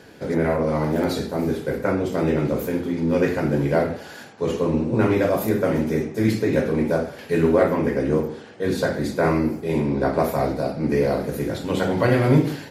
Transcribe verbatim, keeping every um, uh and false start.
A primera hora de la mañana se están despertando, están llegando al centro y no dejan de mirar, pues con una mirada ciertamente triste y atónita, el lugar donde cayó el sacristán en la Plaza Alta de Algeciras. Nos acompañan a mí